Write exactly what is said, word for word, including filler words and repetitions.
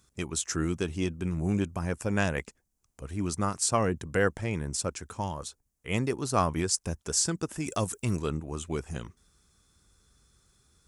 It was true that he had been wounded by a fanatic, but he was not sorry to bear pain in such a cause, and it was obvious that the sympathy of England was with him.